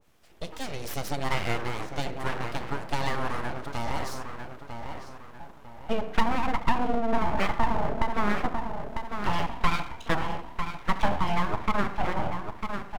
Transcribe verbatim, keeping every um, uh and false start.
¿Y qué dice, señora Gómez, de informe que usted ha elaborado ustedes?